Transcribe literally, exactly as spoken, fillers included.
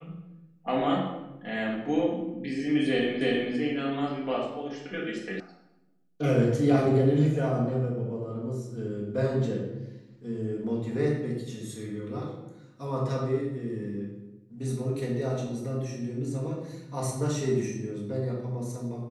Ama e, bu bizim üzerimize, üzerimize inanılmaz bir baskı oluşturuyordu ister istemez. Evet, yani genellikle anne ve babalarımız e, bence e, motive etmek için söylüyorlar. Ama tabii e, biz bunu kendi açımızdan düşündüğümüz zaman aslında şey düşünüyoruz. Ben yapamazsam bak